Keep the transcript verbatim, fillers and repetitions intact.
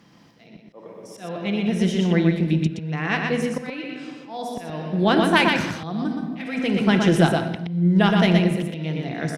So any position where you can be doing that is great. Also, once I come, everything clenches up. Nothing is getting in there. So